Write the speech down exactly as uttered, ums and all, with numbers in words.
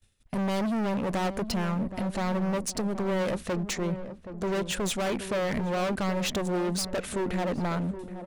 And then he went without the town, and found in the midst of the way a fig tree, the which was right fair and well garnished of leaves, but fruit had it none.